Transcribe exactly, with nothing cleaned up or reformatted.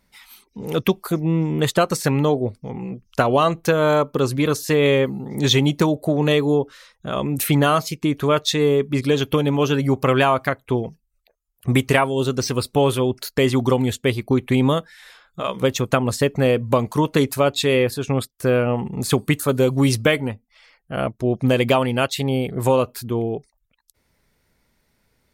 Тук нещата са много. Талант, разбира се, жените около него, финансите и това, че изглежда той не може да ги управлява както би трябвало, за да се възползва от тези огромни успехи, които има. Вече оттам насетне банкрута и това, че всъщност се опитва да го избегне по нелегални начини, водят до